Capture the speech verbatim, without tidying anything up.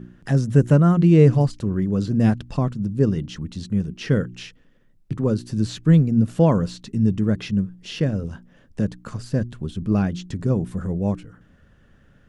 As the Thénardier hostelry was in that part of the village which is near the church, it was to the spring in the forest in the direction of Chelles that Cosette was obliged to go for her water.